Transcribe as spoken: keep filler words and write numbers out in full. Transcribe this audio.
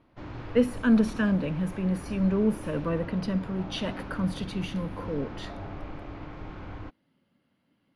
This understanding has been assumed also by the contemporary Czech Constitutional Court.